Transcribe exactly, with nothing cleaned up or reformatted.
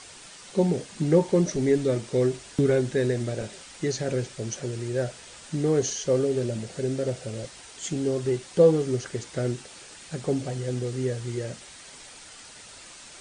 ¿Cómo? No consumiendo alcohol durante el embarazo. Y esa responsabilidad no es solo de la mujer embarazada, sino de todos los que están acompañando día a día